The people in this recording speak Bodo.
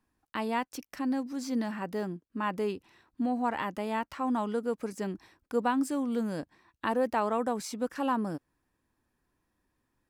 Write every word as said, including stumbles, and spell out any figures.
आइया थिकखानो बुजिनो हादों मादै महर आदाया थावनाव लोगोफोरजों गोबां जौ लोङो आरो दावराव दावसिबो खालामो.